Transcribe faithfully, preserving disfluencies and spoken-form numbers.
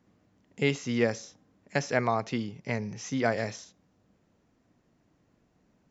A C S S M R T and C I S